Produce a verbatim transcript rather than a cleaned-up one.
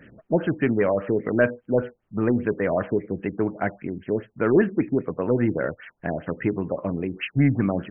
let's assume they are fit, or let's, let's believe that they are fit, but they don't actually exist. There is the capability there uh, for people to unleash huge amounts